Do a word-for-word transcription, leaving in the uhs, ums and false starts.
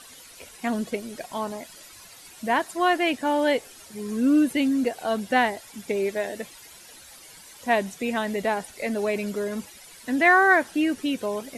counting on it. That's why they call it losing a bet, David. Ted's behind the desk in the waiting room, and there are a few people